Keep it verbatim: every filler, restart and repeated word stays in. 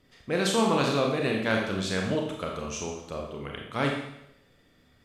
Meillä suomalaisilla on veden käyttämiseen mutkaton suhtautuminen. Kaikki